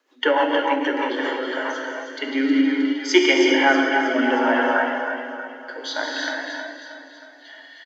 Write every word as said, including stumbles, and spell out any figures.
Don't think the music was best. To do, seeking to have one desire, cosine.